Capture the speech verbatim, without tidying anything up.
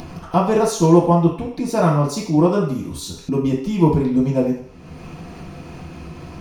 avverrà solo quando tutti saranno al sicuro dal virus. L'obiettivo per il duemilaventi